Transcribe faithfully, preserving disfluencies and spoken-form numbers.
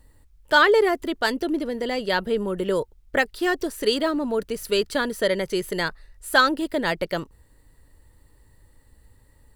కాళరాత్రి పంతొమ్మిది వందల యాభై మూడులో ప్రఖ్యాతు శ్రీరామమూర్తి స్వేచ్ఛానుసరణ చేసిన సాంఘిక నాటకం.